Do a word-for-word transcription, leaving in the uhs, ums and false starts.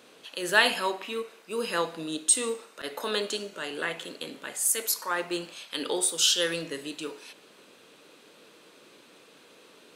As I help you, you help me too by commenting, by liking, and by subscribing, and also sharing the video.